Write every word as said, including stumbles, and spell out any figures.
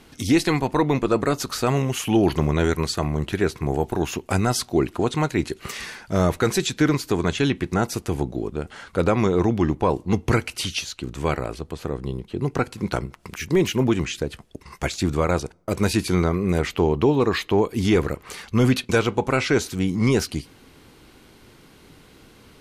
Если мы попробуем подобраться к самому сложному, наверное, самому интересному вопросу, а насколько? Вот смотрите, в конце четырнадцатого, в начале пятнадцатого года, когда мы, рубль упал, ну, практически в два раза по сравнению, ну, практически, ну, там, чуть меньше, ну, будем считать, почти в два раза, относительно что доллара, что евро. Но ведь даже по прошествии нескольких